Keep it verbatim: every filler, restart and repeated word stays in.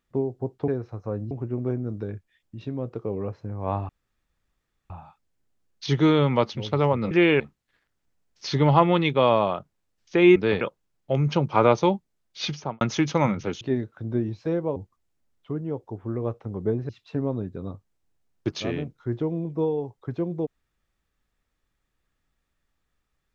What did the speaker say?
또 보통에 사서 그 정도 했는데 이십만 원대가 올랐어요. 와, 아, 지금 마침 너무 비싸다. 찾아봤는데 지금 하모니가 세일을 엄청 받아서 십사만 칠천 원에 음, 살 수. 이게 근데 이 세일바고 조니 워커 블루 같은 거 맨세 십칠만 원이잖아. 그치. 나는 그 정도 그 정도